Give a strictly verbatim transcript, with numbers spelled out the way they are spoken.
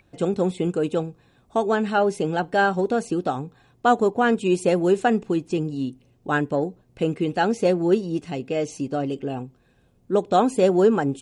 總統選舉中，學運後成立嘅好多小黨，包括關注社會分配正義、環保、平權等社會議題嘅時代力量、綠黨社會民主